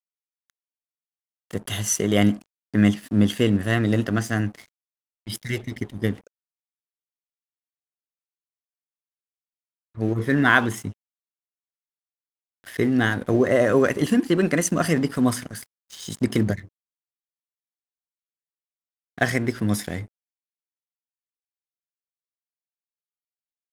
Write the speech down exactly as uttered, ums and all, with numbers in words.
ت تحس ال يعني من الف من الفيلم فاهم، اللي أنت مثلًا اشتري تيكت وكده. هو فيلم عبثي. فيلم ع هو آآ هو الفيلم تقريبًا كان اسمه آخر ديك في مصر أصلًا، مش ديك البر آخر ديك في مصر أيوه.